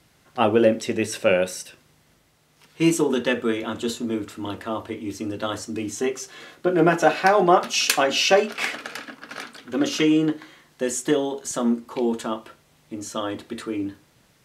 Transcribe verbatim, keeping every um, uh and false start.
I will empty this first. Here's all the debris I've just removed from my carpet using the Dyson V six, but no matter how much I shake the machine, there's still some caught up inside between